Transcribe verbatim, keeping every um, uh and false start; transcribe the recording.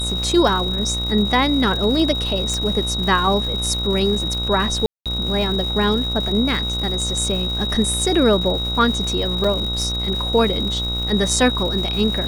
lasted two hours, and then not only the case with its valve, its springs, its brass lay on the ground, but the net, that is to say, a considerable quantity of ropes and cordage, and the circle and the anchor